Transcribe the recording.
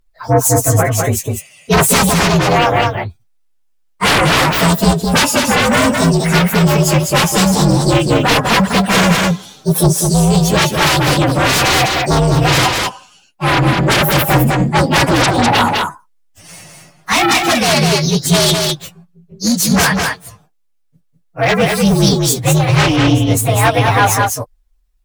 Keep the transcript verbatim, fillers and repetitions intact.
whole system works because you'll see something in the railroad. Uh, if, if you listen to someone and you come from the research process and you're, you're well up like that, you can see huge red flag in your brochure in the internet. Um, most of them may not be looking at all. I recommend that you take each month or every few weeks, depending on how you use this thing, how big a household.